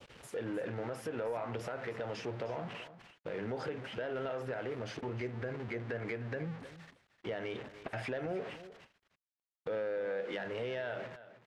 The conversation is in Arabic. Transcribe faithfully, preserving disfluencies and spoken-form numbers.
الممثل اللي هو عمرو سعد كده كده مشهور طبعا. طيب المخرج ده اللي انا قصدي عليه مشهور جدا جدا جدا، يعني افلامه آه يعني هي